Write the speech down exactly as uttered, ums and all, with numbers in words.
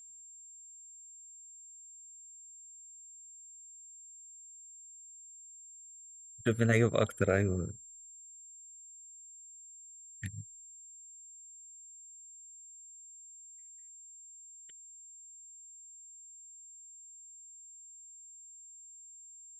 شوف مين هيجيب اكتر، ايوه.